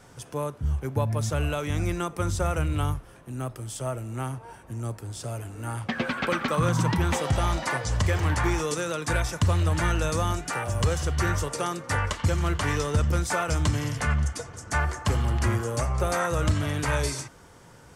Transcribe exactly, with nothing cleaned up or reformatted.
Spot. Hoy voy a pasarla bien y no pensar en nada, y no pensar en nada, y no pensar en nada. Porque a veces pienso tanto que me olvido de dar gracias cuando me levanto. A veces pienso tanto que me olvido de pensar en mí, que me olvido hasta de dormir, hey.